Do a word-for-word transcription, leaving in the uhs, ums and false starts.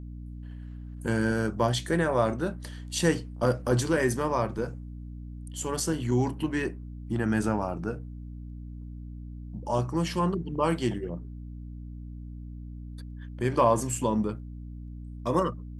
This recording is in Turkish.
Ee, başka ne vardı? Şey, a- acılı ezme vardı. Sonrasında yoğurtlu bir yine meze vardı. Aklıma şu anda bunlar geliyor. Benim de ağzım sulandı. Ama